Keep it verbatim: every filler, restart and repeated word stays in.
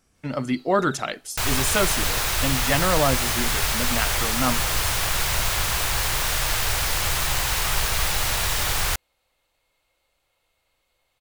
of the order types is associative and generalizes the addition of natural numbers.